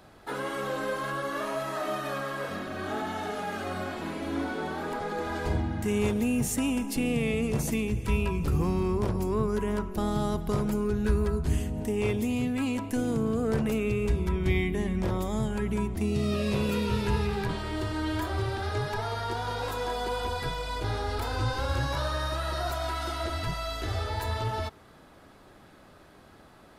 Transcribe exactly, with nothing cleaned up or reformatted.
తెలిసి చేసితి ఘోర పాపములు తెలివితోనే విడనాడితి